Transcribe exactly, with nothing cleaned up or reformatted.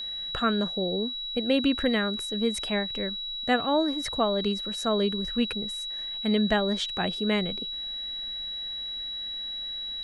Upon the whole, it may be pronounced of his character that all his qualities were sullied with weakness and embellished by humanity.